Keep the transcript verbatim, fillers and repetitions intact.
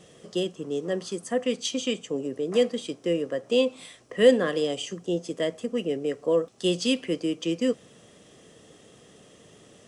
게티니 남시 차주 치시 중유배 년도시 되어봤던 변나리아 슈긴지다 티구 연매골 게지 표도 제도